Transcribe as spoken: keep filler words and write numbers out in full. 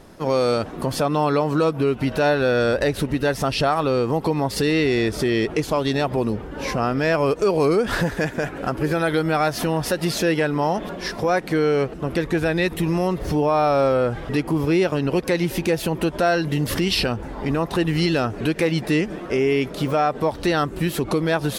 Euh, concernant l'enveloppe de l'hôpital, euh, ex-hôpital Saint-Charles, euh, vont commencer et c'est extraordinaire pour nous. Je suis un maire euh, heureux, un président d'agglomération satisfait également. Je crois que dans quelques années, tout le monde pourra euh, découvrir une requalification totale d'une friche, une entrée de ville de qualité et qui va apporter un plus au commerce de